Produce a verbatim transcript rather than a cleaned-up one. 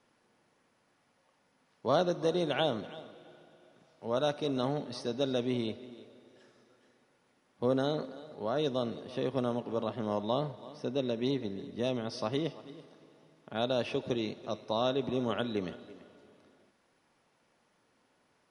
وهذا الدليل عام، ولكنه استدل به هنا، وأيضا شيخنا مقبل رحمه الله استدل به في الجامع الصحيح على شكر الطالب لمعلمه.